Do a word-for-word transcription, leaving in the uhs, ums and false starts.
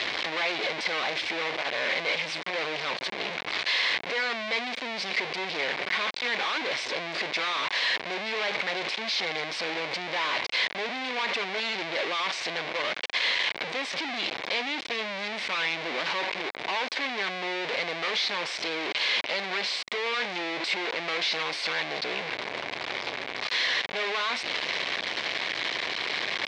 write until I feel better, and it has really helped me. There are many things you could do here. Perhaps you're an artist and you could draw. Maybe you like meditation and so you'll do that. Maybe you want to read and get lost in a book. This can be anything you find that will help you alter your mood and emotional state and restore you to emotional serenity. The last